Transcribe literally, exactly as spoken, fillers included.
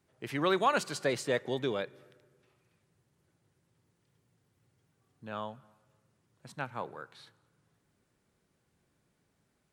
If you really want us to stay sick, we'll do it. No, that's not how it works.